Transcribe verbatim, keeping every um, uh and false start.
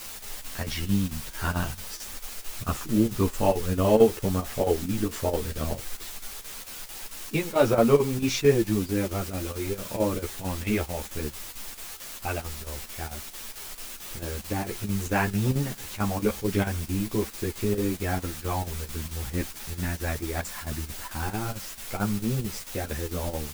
عجیب هست مفعول و فاعلات و مفاعیل و فاعلات. این غزلو میشه جزء غزلهای عارفانه حافظ قلمداد کرد. در این زمین کمال خجندی گفته که گر جانب محب نظری از حبیب هست، غم نیست گر هزار